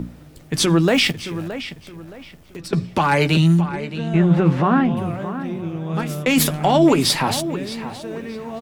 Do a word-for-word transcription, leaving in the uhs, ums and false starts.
It's a relationship. It's a relationship. It's abiding in the vine. My faith always has to.